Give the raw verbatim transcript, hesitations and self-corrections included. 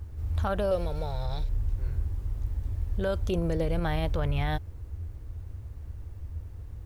เท่าเดิมหมอหมอเลิกกินไปเลยได้ไหมตัวเนี้ย